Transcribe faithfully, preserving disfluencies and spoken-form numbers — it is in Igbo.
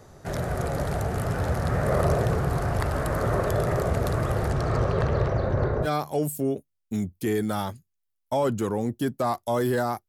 ya ụfụ nke na ọ jụrụ nkịta ọhịa